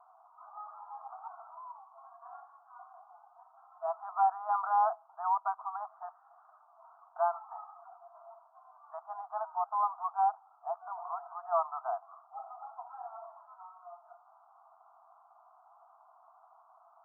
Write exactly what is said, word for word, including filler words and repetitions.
একেবারেই আমরা দেবতা খুনের শেষ প্রান্তে। দেখেন এখানে কত অন্ধকার, একদম ঘুটঘুটে অন্ধকার।